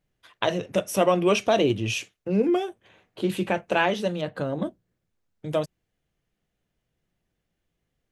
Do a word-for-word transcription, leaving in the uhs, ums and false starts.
Aí t- sobram duas paredes. Uma que fica atrás da minha cama. Então,